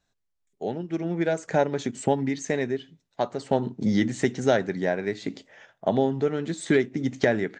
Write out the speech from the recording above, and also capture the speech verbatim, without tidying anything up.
Onun durumu biraz karmaşık. Son bir senedir, hatta son yedi sekiz aydır yerleşik. Ama ondan önce sürekli git gel yapıyor.